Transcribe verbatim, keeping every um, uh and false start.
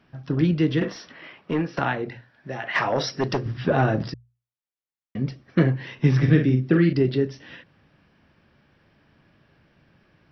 three digits inside that house. The uh, is going to be three digits.